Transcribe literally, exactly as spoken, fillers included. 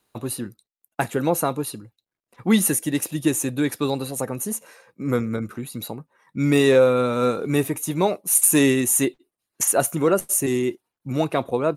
Impossible. Actuellement, c'est impossible. Oui, c'est ce qu'il expliquait, c'est deux exposants deux cent cinquante-six, même même plus, il me semble. Mais heu, mais effectivement, c'est c'est c à ce niveau-là, c'est moins qu'improbable